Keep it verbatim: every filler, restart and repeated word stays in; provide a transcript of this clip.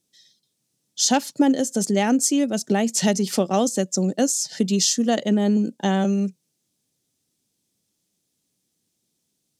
Schafft man es, das Lernziel, was gleichzeitig Voraussetzung ist, für die SchülerInnen ähm,